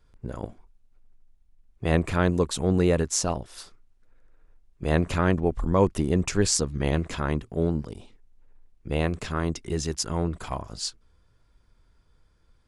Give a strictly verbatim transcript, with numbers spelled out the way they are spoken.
No. Mankind looks only at itself. Mankind will promote the interests of mankind only. Mankind is its own cause.